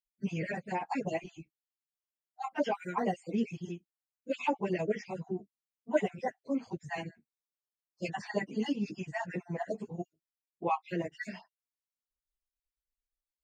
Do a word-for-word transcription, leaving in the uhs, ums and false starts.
ميراث آبائه، وأضجع على سريره وحول وجهه ولم يأكل خبزا، فدخلت إليه إيزابل امرأته وقالت له: